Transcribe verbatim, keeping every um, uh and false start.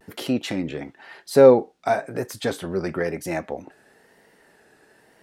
key changing. So uh, that's just a really great example.